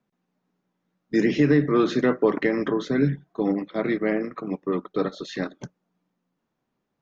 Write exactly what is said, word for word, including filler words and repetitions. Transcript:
Dirigida y producida por Ken Russell, con Harry Benn como productor asociado.